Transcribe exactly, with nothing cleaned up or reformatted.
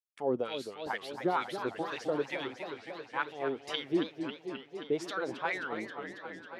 for those types of jobs. So before they started doing Apple T V, they started hiring